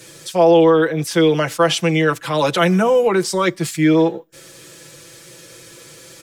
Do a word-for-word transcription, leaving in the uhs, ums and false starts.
follower until my freshman year of college. I know what it's like to feel